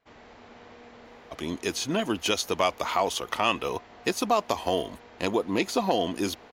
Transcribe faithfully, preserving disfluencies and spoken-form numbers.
It's never just about the house or condo. It's about the home. And what makes a home is